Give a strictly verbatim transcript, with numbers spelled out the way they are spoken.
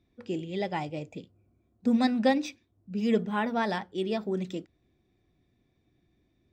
के लिए लगाए गए थे। धूमनगंज भीड़ भाड़ वाला एरिया होने के